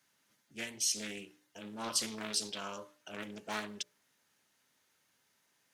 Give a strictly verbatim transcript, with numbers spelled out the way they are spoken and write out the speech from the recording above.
Jens Lee and Martin Rosendahl are in the band.